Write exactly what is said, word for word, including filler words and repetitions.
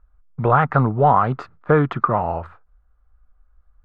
Black and white photograph.